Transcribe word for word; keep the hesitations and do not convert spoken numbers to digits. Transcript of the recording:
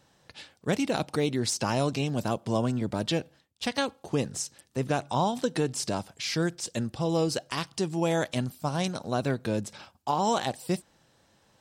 Ready to upgrade your style game without blowing your budget? Check out Quince. They've got all the good stuff, shirts and polos, activewear, and fine leather goods, all at fifty